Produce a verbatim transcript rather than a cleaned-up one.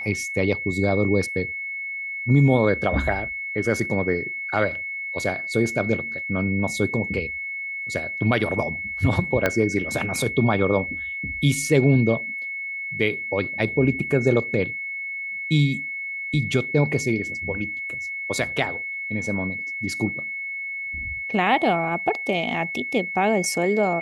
este, haya juzgado el huésped, mi modo de trabajar es así como de, a ver, o sea, soy staff del hotel, no, no soy como que, o sea, tu mayordomo, ¿no? Por así decirlo, o sea, no soy tu mayordomo. Y segundo, de, oye, hay políticas del hotel y, y yo tengo que seguir esas políticas. O sea, ¿qué hago en ese momento? Disculpa. Claro, aparte a ti te paga el sueldo